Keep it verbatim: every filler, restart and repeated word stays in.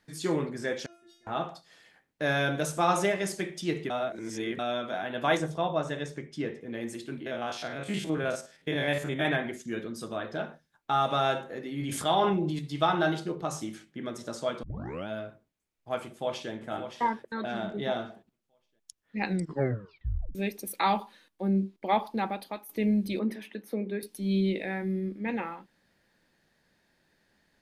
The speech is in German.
Position gesellschaftlich gehabt. Ähm, das war sehr respektiert. Äh, eine weise Frau war sehr respektiert in der Hinsicht und ihre Ratschläge. Natürlich wurde das generell von den Männern geführt und so weiter. Aber die, die Frauen, die, die waren da nicht nur passiv, wie man sich das heute äh, häufig vorstellen kann. Ja, äh, ja. Wir hatten sehe ich das auch und brauchten aber trotzdem die Unterstützung durch die ähm, Männer.